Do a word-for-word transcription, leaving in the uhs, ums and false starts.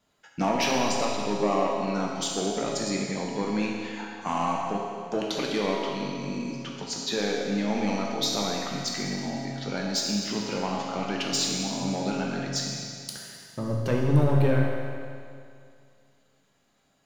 Naučila nás táto doba po spolupráci s inými odbormi a potvrdila tú, tú v podstate neomylné postavenie klinickej imunológie, ktorá je dnes infiltrovaná v každej časti modernej medicíny. Tá imunológia